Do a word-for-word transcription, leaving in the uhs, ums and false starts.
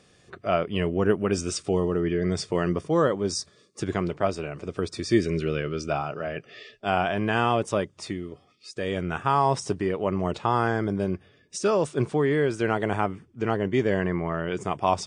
uh, you know, what are, what is this for? What are we doing this for? And before it was to become the president. For the first two seasons, really, it was that, right? Uh, and now it's like to stay in the House, to be it one more time, and then still in four years they're not going to have they're not going to be there anymore. It's not possible.